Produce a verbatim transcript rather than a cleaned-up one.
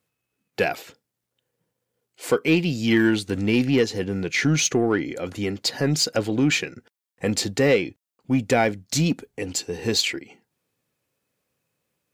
Death. For eighty years, the Navy has hidden the true story of the intense evolution, and today we dive deep into the history.